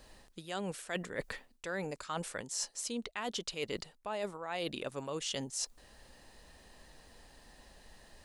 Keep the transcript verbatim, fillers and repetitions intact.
The young Frederick, during the conference, seemed agitated by a variety of emotions.